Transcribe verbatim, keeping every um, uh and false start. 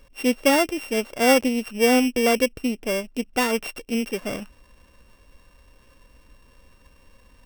She felt as if all these warm-blooded people debauched into her.